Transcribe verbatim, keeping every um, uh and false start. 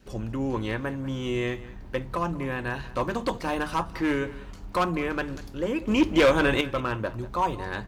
ผมดูอย่างเงี้ยมันมีเป็นก้อนเนื้อนะแต่ไม่ต้องตกใจนะครับคือก้อนเนื้อมันเล็กนิดเดียวเท่านั้นเองประมาณแบบนิ้วก้อยนะ